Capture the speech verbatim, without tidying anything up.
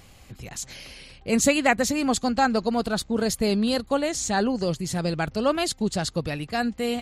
Enseguida te seguimos contando cómo transcurre este miércoles. Saludos de Isabel Bartolomé, escuchas Cope Alicante.